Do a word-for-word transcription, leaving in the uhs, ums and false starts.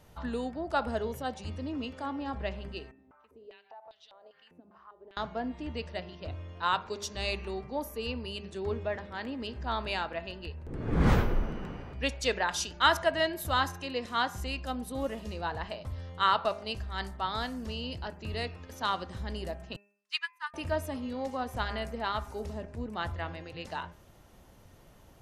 आप लोगों का भरोसा जीतने में कामयाब रहेंगे। किसी यात्रा पर जाने की संभावना बनती दिख रही है। आप कुछ नए लोगों से मेल जोल बढ़ाने में कामयाब रहेंगे। वृश्चिक राशि, आज का दिन स्वास्थ्य के लिहाज से कमजोर रहने वाला है। आप अपने खान पान में अतिरिक्त सावधानी रखें। जीवन साथी का सहयोग और सानिध्य आपको भरपूर मात्रा में मिलेगा।